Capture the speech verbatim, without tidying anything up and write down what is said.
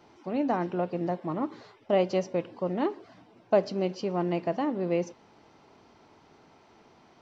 వేసుకుని దాంట్లో కిందకి మనం ఫ్రై చేసి పెట్టుకున్న పచ్చిమిర్చి ఇవన్నీ కదా అవి వేసి